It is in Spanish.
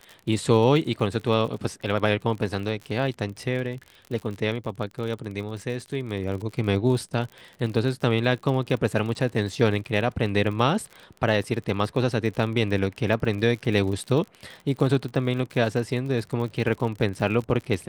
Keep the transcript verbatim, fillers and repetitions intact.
Hizo hoy y con eso todo, pues él va a ir como pensando de que, ay, tan chévere. Le conté a mi papá que hoy aprendimos esto y me dio algo que me gusta. Entonces también le da como que a prestar mucha atención en querer aprender más para decirte más cosas a ti también de lo que él aprendió, de que le gustó. Y con eso tú también lo que vas haciendo es como que recompensarlo porque es-